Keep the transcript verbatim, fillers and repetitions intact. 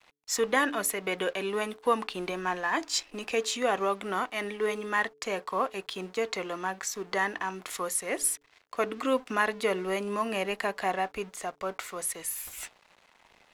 Sudan osebedo e lweny kuom kinde malach, nikech ywaruokno en lweny mar teko e kind jotelo mag Sudan Armed Forces kod grup mar jolweny mong'ere kaka Rapid Support Forces.